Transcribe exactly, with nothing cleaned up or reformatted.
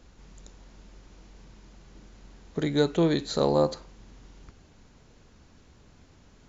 приготовить салат